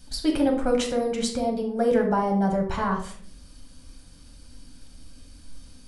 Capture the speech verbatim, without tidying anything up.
so we can approach their understanding later by another path.